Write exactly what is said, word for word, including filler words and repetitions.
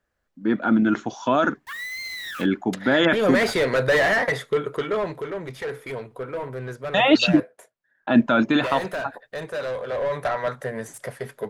بيبقى من الفخار الكوبايه ايوه بتبقى. ماشي، ما تضايقهاش، كل كلهم كلهم بيتشرب فيهم، كلهم بالنسبه لنا ماشي، كوبايات. انت قلت لي يعني حافظ. انت انت لو لو قمت عملت نسكافيه في كوبايه